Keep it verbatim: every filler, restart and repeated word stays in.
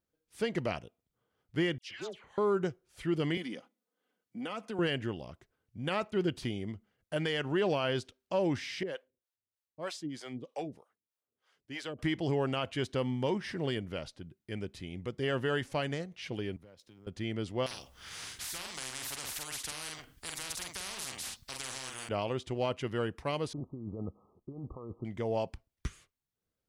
Think about it. They had just heard through the media, not through Andrew Luck, not through the team, and they had realized, oh shit, our season's over. These are people who are not just emotionally invested in the team, but they are very financially invested in the team as well. Some maybe for the first time investing thousands of their hard-earned dollars to watch a very promising season in person go up pff,